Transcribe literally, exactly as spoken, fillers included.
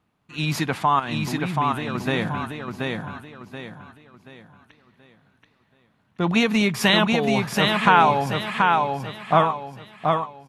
Easy to find. Easy to find. They are there. They are there. They are there. But we have the example, we have the example of how, of how, of how our,